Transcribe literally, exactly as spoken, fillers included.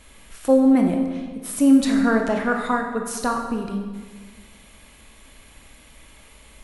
For a minute, it seemed to her that her heart would stop beating.